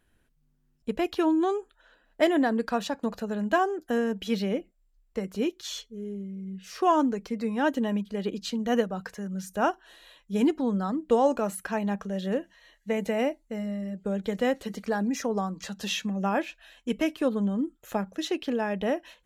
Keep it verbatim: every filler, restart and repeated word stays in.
İpek yolunun en önemli kavşak noktalarından e, biri dedik. E, şu andaki dünya dinamikleri içinde de baktığımızda yeni bulunan doğalgaz kaynakları ve de e, bölgede tetiklenmiş olan çatışmalar İpek yolunun farklı şekillerde